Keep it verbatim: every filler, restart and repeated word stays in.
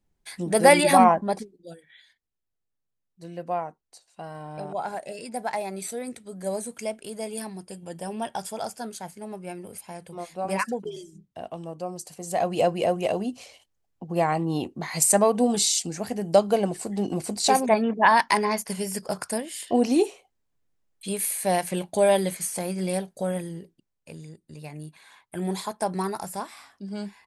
ده ده دول ليها لبعض، متغيّر. دول لبعض. ف هو أ إيه ده بقى يعني sorry أنتم بتجوّزوا كلاب إيه ده ليها أمّا تكبر، ده هُم الأطفال أصلًا مش عارفين هُم بيعملوا إيه في حياتهم، الموضوع بيلعبوا بيس. مستفز، آه، الموضوع مستفز قوي قوي قوي قوي. ويعني بحسها برضه مش مش واخد الضجة اللي المفروض المفروض الشعب المصري. استني بقى أنا هاستفزِّك أكتر، قولي. في في في القرى اللي في الصعيد اللي هي القرى ال ال يعني المنحطة بمعنى أصح، مهم.